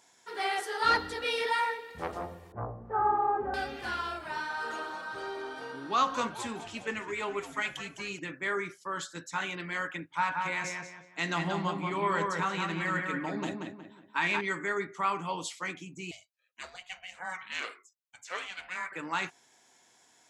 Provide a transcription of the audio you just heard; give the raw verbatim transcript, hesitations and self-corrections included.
There's a lot to be learned. So look around. Welcome to Keeping It Real with Frankie D, the very first Italian-American podcast and the and home, home of your, your Italian-American moment. moment. I am your very proud host, Frankie D. And we can be heard at Italian-American Life.